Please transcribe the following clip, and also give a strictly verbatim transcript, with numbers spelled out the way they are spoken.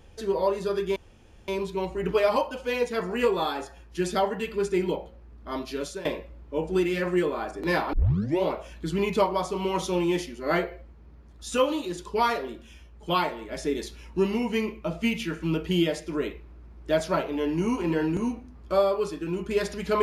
with all these other games going free to play. I hope the fans have realized just how ridiculous they look. I'm just saying. Hopefully they have realized it. Now, I'm moving on because we need to talk about some more Sony issues, all right? Sony is quietly, quietly, I say this, removing a feature from the P S three. That's right. In their new, in their new, uh, what's it? The new P S three coming